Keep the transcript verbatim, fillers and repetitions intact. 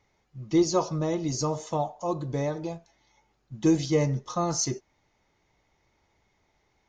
Désormais, les enfants Högberg deviennent princes et